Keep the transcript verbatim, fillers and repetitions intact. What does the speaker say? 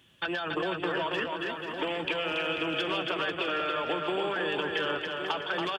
Dernière grosse aujourd'hui. Donc, euh, donc demain ça va être euh, repos et donc euh, après-demain